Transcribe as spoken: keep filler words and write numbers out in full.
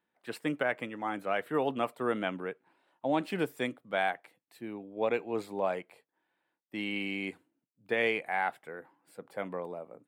Just think back in your mind's eye. If you're old enough to remember it, I want you to think back to what it was like the day after September eleventh.